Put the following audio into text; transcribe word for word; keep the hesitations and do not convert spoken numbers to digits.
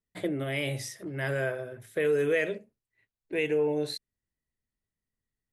no es nada feo de ver, pero